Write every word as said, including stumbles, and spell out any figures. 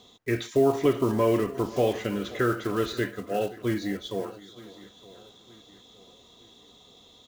Its four-flipper mode of propulsion is characteristic of all plesiosaurs.